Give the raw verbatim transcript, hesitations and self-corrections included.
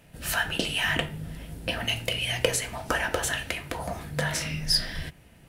familiar. Es una actividad que hacemos para pasar tiempo juntas. Eso.